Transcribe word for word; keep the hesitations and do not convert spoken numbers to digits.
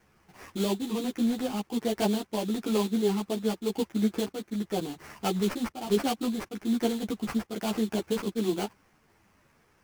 Login होने के लिए भी आपको क्या करना है, पब्लिक लॉगिन यहाँ पर भी आप लोग को क्लिक है पर क्लिक करना है। अब जैसे इस पर जैसे आप लोग इस पर क्लिक करेंगे तो कुछ इस प्रकार से इंटरफेस ओपन होगा।